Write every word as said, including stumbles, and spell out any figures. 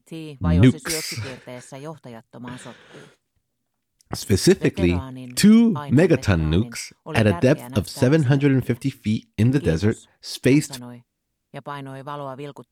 Specifically, two megaton nukes at a depth of seven hundred fifty feet in the desert, spaced